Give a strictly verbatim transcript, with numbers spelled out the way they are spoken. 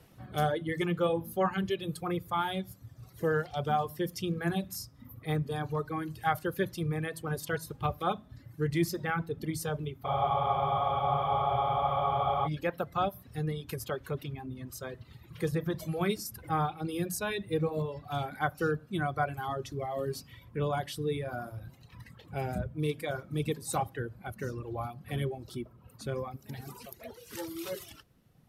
Uh, you're going to go four hundred twenty-five for about fifteen minutes. And then we're going to, after fifteen minutes, when it starts to puff up, reduce it down to three seventy-five. You get the puff, and then you can start cooking on the inside. Because if it's moist uh, on the inside, it'll, uh, after, you know, about an hour, two hours, it'll actually uh, uh, make uh, make it softer after a little while, and it won't keep. So I'm going to hand this off.